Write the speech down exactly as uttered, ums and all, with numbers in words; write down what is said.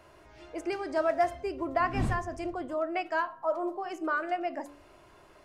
इसलिए वो जबरदस्ती गुड्डा के साथ सचिन को जोड़ने का और उनको इस मामले में घस